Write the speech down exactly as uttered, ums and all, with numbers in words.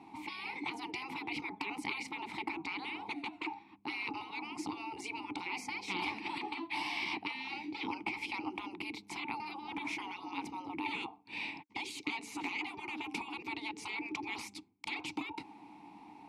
Viel. Also in dem Fall bin ich mal ganz ehrlich, es war eine Frikadelle. äh, morgens um sieben Uhr dreißig. ähm, ja, und Käffchen. Und dann geht die Zeit irgendwie auch immer doch schneller rum, als man so denkt. Ja. Ich als reine Moderatorin würde jetzt sagen, du machst Deutschpop.